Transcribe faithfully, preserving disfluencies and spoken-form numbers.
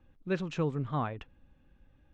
Little children hide.